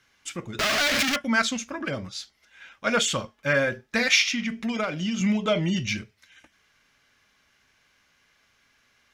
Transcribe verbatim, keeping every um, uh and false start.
Aí já começam os problemas. Olha só, é, teste de pluralismo da mídia.